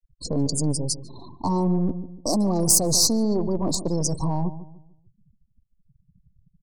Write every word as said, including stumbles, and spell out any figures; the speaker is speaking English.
curing diseases. Um, anyway, so she, we watched videos of her.